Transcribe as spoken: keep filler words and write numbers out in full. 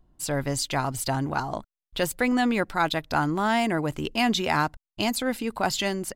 service jobs done well. Just bring them your project online or with the Angie app, answer a few questions,